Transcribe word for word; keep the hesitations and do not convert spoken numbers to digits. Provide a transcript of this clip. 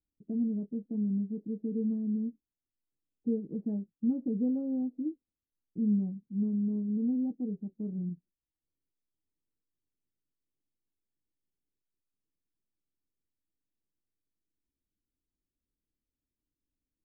De esta manera, pues también es otro ser humano que, o sea, no sé, yo lo veo así y no, no, no, no me iría por esa corriente.